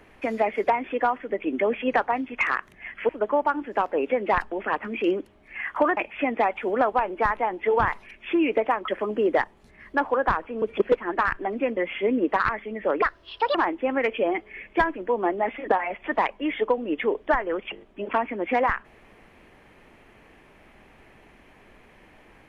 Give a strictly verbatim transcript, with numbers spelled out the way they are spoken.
现在是丹西高速的锦州西到班吉塔，福福的沟帮子到北镇站无法通行。葫芦岛现在除了万家站之外，其余的站是封闭的。那葫芦岛进入期非常大，能见的十米到二十米左右。昨天晚间为了全，交警部门呢是在四百一十公里处断流行方向的车辆。